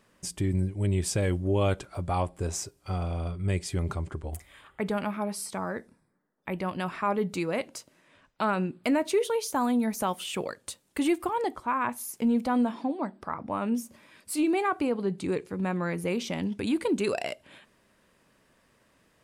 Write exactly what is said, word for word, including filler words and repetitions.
students when you say, what about this uh, makes you uncomfortable? I don't know how to start. I don't know how to do it. Um, and that's usually selling yourself short because you've gone to class and you've done the homework problems. So you may not be able to do it for memorization, but you can do it.